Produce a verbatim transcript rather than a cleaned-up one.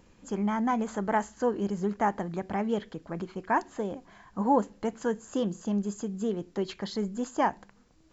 Анализ образцов и результатов для проверки квалификации ГОСТ пятьсот семь семьдесят девять точка шестьдесят.